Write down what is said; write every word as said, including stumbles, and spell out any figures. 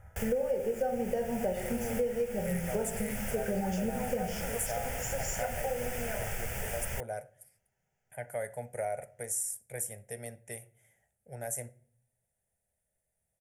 L'eau est désormais davantage considérée comme une boisson que comme un nutriment. Escolar. Acabo de comprar pues recientemente unas